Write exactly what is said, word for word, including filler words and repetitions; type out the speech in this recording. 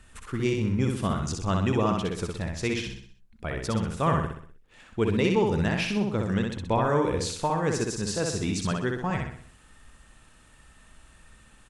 creating new funds upon new objects of taxation by its own authority, would enable the national government to borrow as far as its necessities might require.